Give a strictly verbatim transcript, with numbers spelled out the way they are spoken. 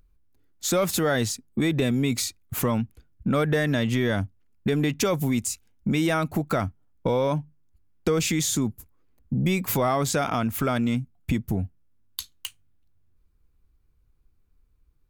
soft rice wey dem mix from northern Nigeria. Dem dey chop with miyan kuka or toshi soup, big for Hausa and Fulani people.